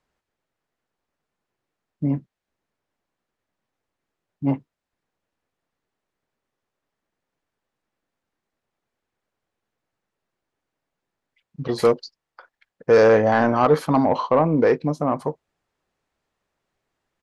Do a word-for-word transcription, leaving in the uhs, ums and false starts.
مم. مم. بالظبط. آه، يعني عارف، انا مؤخرا بقيت مثلا افكر